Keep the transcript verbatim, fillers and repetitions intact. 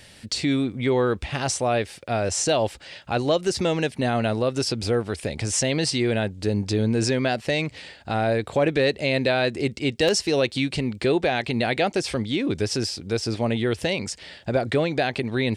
to your past life uh, self. I love this moment of now, and I love this observer thing, because same as you, and I've been doing the zoom out thing uh, quite a bit, and uh, it it does feel like you can go back, and I got this from you. This is this is one of your things about going back and rein,